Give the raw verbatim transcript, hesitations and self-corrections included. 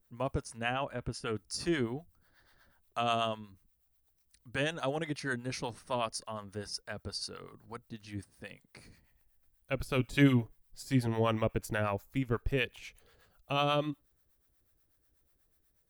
Muppets Now, episode two. Um, Ben, I want to get your initial thoughts on this episode. What did you think? Episode two, season one, Muppets Now, Fever Pitch. Um,